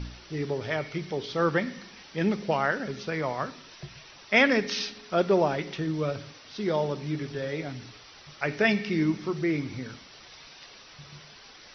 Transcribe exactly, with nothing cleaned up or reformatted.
be able to have people serving in the choir as they are. And it's a delight to uh, see all of you today, and I thank you for being here.